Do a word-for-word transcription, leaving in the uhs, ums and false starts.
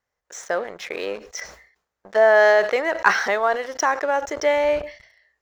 So intrigued. The thing that I wanted to talk about today